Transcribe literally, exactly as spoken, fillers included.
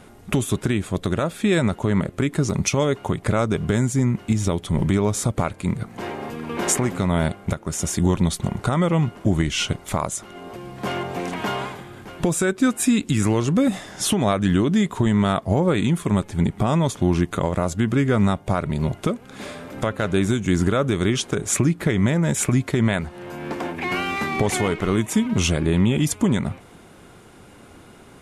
Tu su tri fotografije na kojima je prikazan čovjek koji krade benzin iz automobila sa parkinga. Slikano je, dakle, sa sigurnosnom kamerom u više faza. Posetioci izložbe su mladi ljudi kojima ovaj informativni pano služi kao razbibriga na par minuta, pa kada izađu iz zgrade vrište "slikaj mene, slikaj mene". Po svojoj prilici želja im je ispunjena.